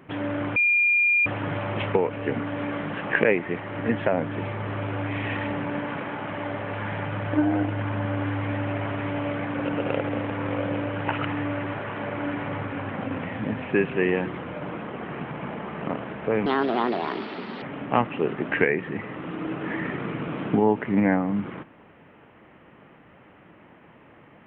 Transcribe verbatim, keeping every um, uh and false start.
sports team. It's crazy, insanity. Uh, This is the uh, round, round, round. Absolutely crazy. Walking around.